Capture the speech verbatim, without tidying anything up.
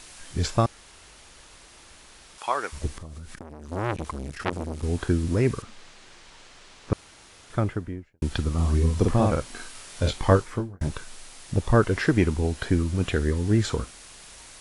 is thought part of the product logically attributable to labor. The contribution to the value of the product as part from rent, the part attributable to material resource.